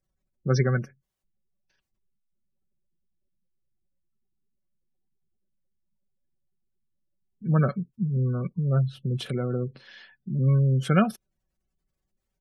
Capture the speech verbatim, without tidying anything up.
básicamente. Bueno, no, no es mucho, la verdad. Mm, suena